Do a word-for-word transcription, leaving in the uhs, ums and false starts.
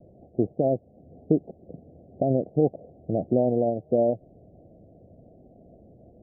to size six Bang X hook, and that's line to line style.